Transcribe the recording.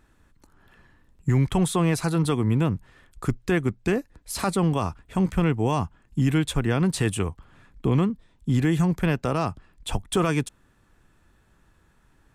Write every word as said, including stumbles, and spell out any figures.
융통성의 사전적 의미는 그때그때 사정과 형편을 보아 일을 처리하는 제조 또는 일의 형편에 따라 적절하게